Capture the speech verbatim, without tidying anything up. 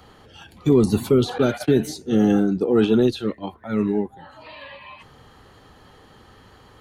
He was the first blacksmith and the originator of ironworking.